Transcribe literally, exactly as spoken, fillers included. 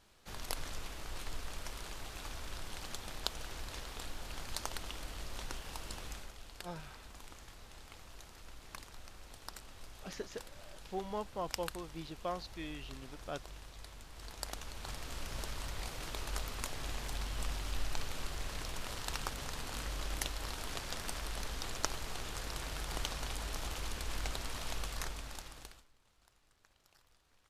Ah. C'est, c'est... Pour moi, pour ma propre vie, je pense que je ne veux pas.